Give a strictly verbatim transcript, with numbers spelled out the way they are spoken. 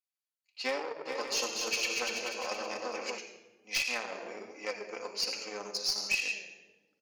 Kieł patrząc z rozciążeniem, ale nie dość nieśmiały był, jakby obserwujący sam siebie.